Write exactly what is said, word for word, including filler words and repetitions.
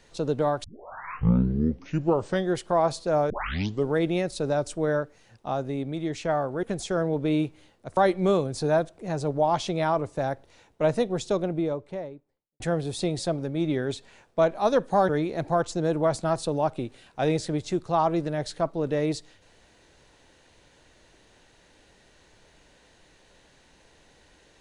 to the dark. Keep our fingers crossed. Uh, the radiance, so that's where uh, the meteor shower concern will be a bright moon, so that has a washing out effect. But I think we're still going to be okay in terms of seeing some of the meteors. But other parts and parts of the Midwest not so lucky. I think it's going to be too cloudy the next couple of days.